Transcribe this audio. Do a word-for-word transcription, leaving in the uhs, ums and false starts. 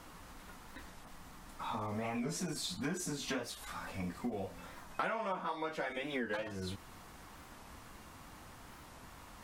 Oh man, this is this is just fucking cool. I don't know how much I'm in your guys'